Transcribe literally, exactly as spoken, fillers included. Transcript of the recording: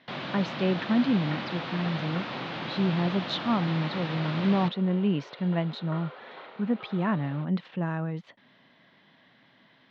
I stayed twenty minutes with Pansy. She has a charming little room, not in the least conventional, with a piano and flowers.